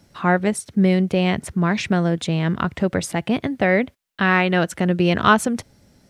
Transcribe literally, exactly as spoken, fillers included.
Harvest Moon Dance Marshmallow Jam October second and third. I know it's going to be an awesome time.